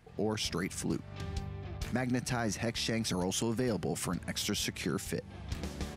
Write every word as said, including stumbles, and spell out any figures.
or straight flute. Magnetized hex shanks are also available for an extra secure fit.